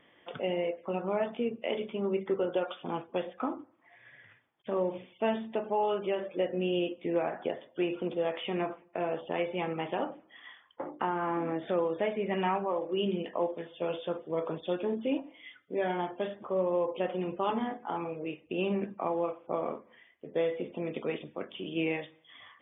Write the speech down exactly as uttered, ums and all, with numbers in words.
uh, collaborative editing with Google Docs and Alfresco. So first of all, just let me do a just brief introduction of uh, Saisi and myself. Uh, so Saisi is an award-winning open source software consultancy. We are an Alfresco Platinum partner, and we've been awarded for the best system integration for two years.